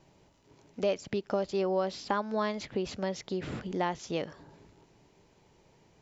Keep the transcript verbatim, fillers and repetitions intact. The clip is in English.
That's because it was someone's Christmas gift last year.